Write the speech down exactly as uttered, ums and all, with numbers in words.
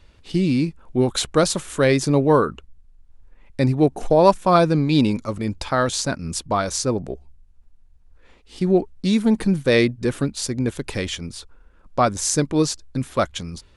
He will express a phrase in a word, and he will qualify the meaning of an entire sentence by a syllable. He will even convey different significations by the simplest inflections